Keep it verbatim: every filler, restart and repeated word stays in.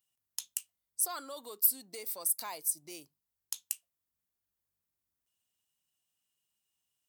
Sun no go too dey for sky today.